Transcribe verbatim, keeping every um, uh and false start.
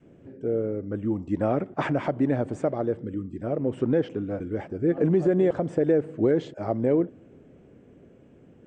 مليون دينار، احنا حبيناها في سبعة آلاف مليون دينار، ما وصلناش للواحد هذاك. الميزانيه خمسة آلاف واش عم ناول.